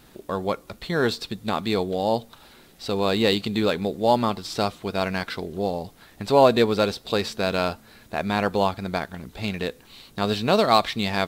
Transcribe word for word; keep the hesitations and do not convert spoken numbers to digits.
or what appears to not be a wall. So uh, yeah, you can do like wall-mounted stuff without an actual wall. And so all I did was I just placed that uh, that matter block in the background and painted it. Now there's another option you have